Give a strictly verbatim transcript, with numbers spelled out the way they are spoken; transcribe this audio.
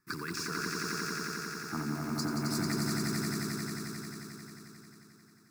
Glacier.